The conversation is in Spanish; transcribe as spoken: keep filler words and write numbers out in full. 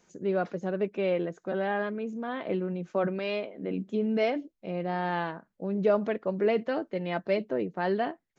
digo, a pesar de que la escuela era la misma, el uniforme del kinder era un jumper completo, tenía peto y falda,